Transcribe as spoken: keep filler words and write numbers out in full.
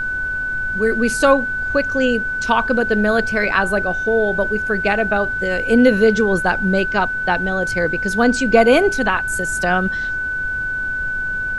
we're, we so quickly talk about the military as like a whole, but we forget about the individuals that make up that military, because once you get into that system,